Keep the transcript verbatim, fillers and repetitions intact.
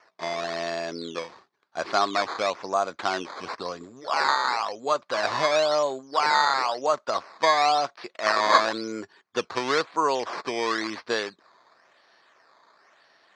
and I found myself a lot of times just going, wow, what the hell, wow, what the fuck, and the peripheral stories that